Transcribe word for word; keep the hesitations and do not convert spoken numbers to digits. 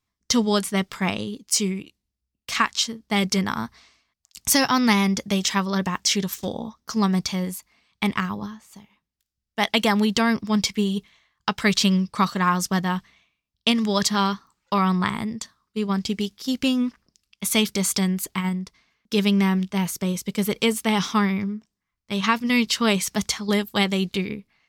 towards their prey to catch their dinner. So on land, they travel at about two to four kilometers an hour. So, but again, we don't want to be approaching crocodiles, whether in water or on land. We want to be keeping a safe distance and giving them their space because it is their home. They have no choice but to live where they do.